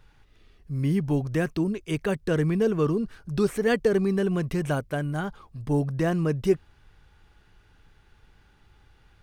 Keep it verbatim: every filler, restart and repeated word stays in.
मी बोगद्यातून एका टर्मिनलवरून दुसऱ्या टर्मिनलमध्ये जाताना बोगद्यांमध्ये